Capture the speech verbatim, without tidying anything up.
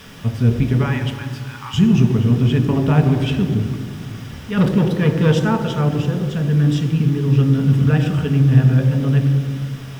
Wat uh, Pieter Wijers met uh, asielzoekers, want er zit wel een duidelijk verschil tussen. Ja, dat klopt. Kijk, uh, statushouders, hè, dat zijn de mensen die inmiddels een, een verblijfsvergunning hebben. En dan heb je